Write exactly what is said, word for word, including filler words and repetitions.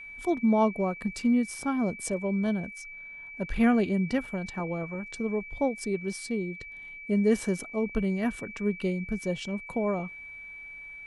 Baffled Magua continued silent several minutes, apparently indifferent, however, to the repulse he had received in this his opening effort to regain possession of Cora.